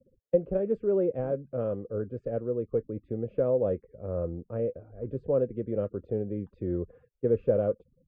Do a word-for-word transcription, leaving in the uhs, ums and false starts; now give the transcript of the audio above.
And can I just really add, um, or just add really quickly to Michelle, like, um, I, I just wanted to give you an opportunity to give a shout out